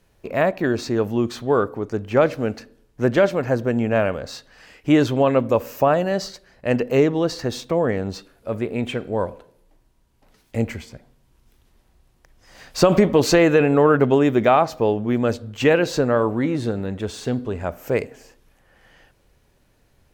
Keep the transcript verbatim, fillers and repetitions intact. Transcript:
The accuracy of Luke's work with the judgment, the judgment has been unanimous. He is one of the finest and ablest historians of the ancient world. Interesting. Some people say that in order to believe the gospel, we must jettison our reason and just simply have faith.